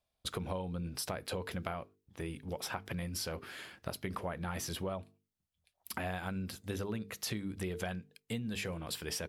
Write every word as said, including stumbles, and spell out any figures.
come home and started talking about the what's happening. So that's been quite nice as well. Uh, and there's a link to the event in the show notes for this